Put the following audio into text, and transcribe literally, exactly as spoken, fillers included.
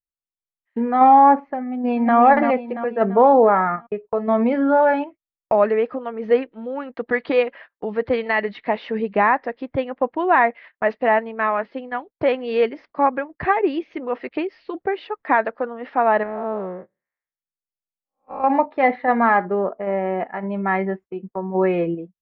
Nossa, menina, olha que coisa boa. Economizou, hein? Olha, eu economizei muito, porque o veterinário de cachorro e gato aqui tem o popular, mas para animal assim não tem, e eles cobram caríssimo. Eu fiquei super chocada quando me falaram. Como que é chamado, é, animais assim como ele?